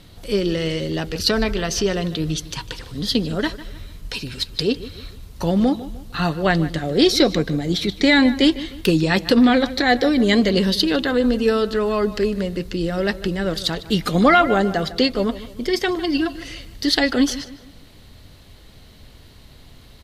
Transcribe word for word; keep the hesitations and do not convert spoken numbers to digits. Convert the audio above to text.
El, la persona que le hacía la entrevista: pero bueno, señora, pero ¿y usted cómo ha aguantado eso? Porque me ha dicho usted antes que ya estos malos tratos venían de lejos. Sí, otra vez me dio otro golpe y me despidió la espina dorsal. ¿Y cómo lo aguanta usted? ¿Cómo? Entonces esta mujer dijo: tú sabes, con esas